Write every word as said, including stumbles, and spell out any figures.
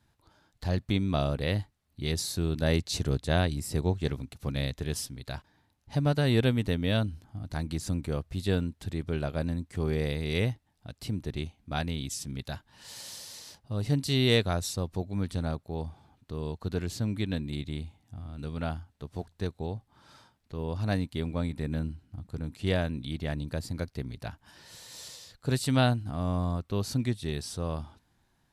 달빛마을의 예수 나의 치료자 이 세 곡 여러분께 보내드렸습니다. 해마다 여름이 되면 단기 선교 비전 트립을 나가는 교회의 팀들이 많이 있습니다. 어, 현지에 가서 복음을 전하고 또 그들을 섬기는 일이 어, 너무나 또 복되고 또 하나님께 영광이 되는 그런 귀한 일이 아닌가 생각됩니다. 그렇지만 어, 또 선교지에서